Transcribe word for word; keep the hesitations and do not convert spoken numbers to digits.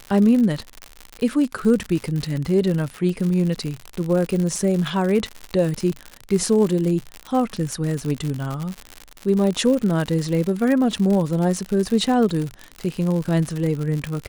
I mean that, if we could be contented in a free community to work in the same hurried, dirty, disorderly, heartless way as we do now, we might shorten our day's labour very much more than I suppose we shall do, taking all kinds of labour into account.